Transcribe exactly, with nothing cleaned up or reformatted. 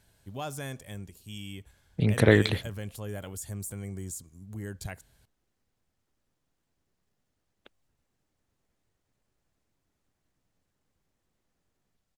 he wasn't, and he Incredibly. eventually that it was him sending these weird texts.